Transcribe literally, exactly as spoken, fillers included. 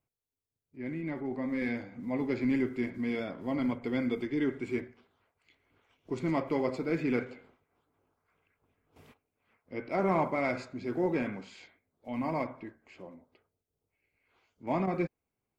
Ja nii nagu ka meie, ma lugesin hiljuti meie vanemate vendade kirjutisi, kus nemad toovad seda esile, et, et ärapäästmise kogemus on alati üks olnud. Vanades